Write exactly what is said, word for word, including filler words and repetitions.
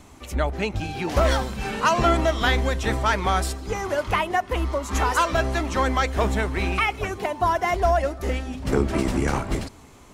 No, Pinky, you will. I'll learn the language if I must. You will gain the people's trust. I'll let them join my coterie. And you can buy their loyalty. He'll be the architect.